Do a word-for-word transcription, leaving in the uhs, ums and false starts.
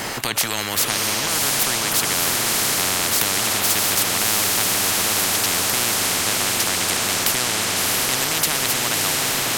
but you almost had me murdered three weeks ago. Uh, so you can sit this one out and have me work with others, G O P, that aren't trying to get me killed. In the meantime, if you want to help,